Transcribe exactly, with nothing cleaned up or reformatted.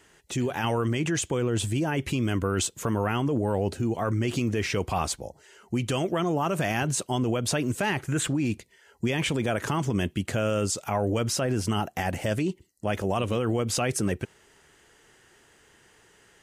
to our Major Spoilers V I P members from around the world who are making this show possible. We don't run a lot of ads on the website. In fact, this week, we actually got a compliment because our website is not ad heavy like a lot of other websites, and they